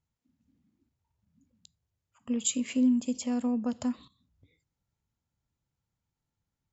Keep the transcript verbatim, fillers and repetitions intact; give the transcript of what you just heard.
включи фильм дитя робота